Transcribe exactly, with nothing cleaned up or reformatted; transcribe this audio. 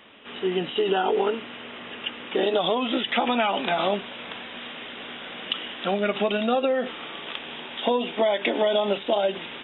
So you can see that one. Okay, and the hose is coming out now. And we're going to put another hose bracket right on the side